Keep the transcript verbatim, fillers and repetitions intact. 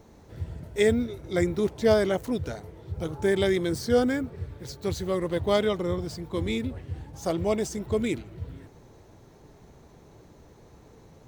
en la industria de la fruta. Para que ustedes la dimensionen, el sector silvagropecuario alrededor de cinco mil, salmones cinco mil.